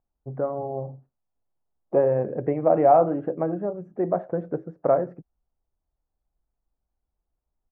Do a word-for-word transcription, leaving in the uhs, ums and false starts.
Então, é, é bem variado, e já- mas eu já visitei bastante dessas praias.